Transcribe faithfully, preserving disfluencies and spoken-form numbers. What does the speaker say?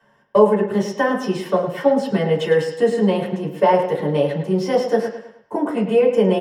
Over de prestaties van fondsmanagers tussen negentien vijftig en negentien zestig concludeert in